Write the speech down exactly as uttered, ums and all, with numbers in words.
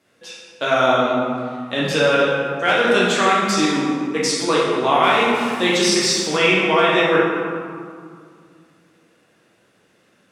Um, and uh, rather than trying to explain why, they just explain why they were